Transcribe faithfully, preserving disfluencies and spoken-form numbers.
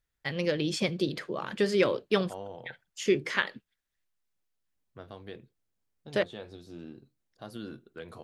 那个离线地图啊，就是有用去看，蛮、哦、方便的。那纽西兰是不是它是不是人口